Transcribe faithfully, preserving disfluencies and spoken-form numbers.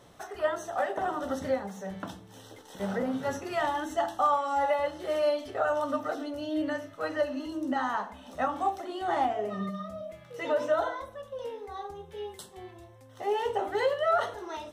As crianças, olha o que ela mandou para as crianças. Tem presente para as crianças. Olha, gente, que ela mandou para as meninas. Que coisa linda. É um cofrinho, Ellen. Você gostou? É, tá vendo?